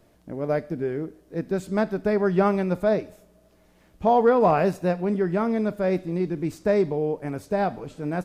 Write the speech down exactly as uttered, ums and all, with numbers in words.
and would like to do. It just meant that they were young in the faith. Paul realized that when you're young in the faith, you need to be stable and established, and that's